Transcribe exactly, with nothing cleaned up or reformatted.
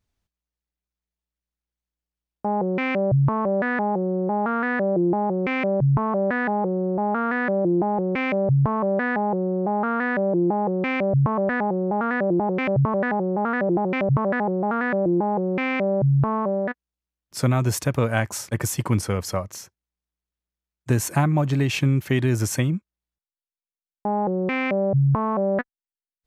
So now the stepper acts like a sequencer of sorts. This amp modulation fader is the same.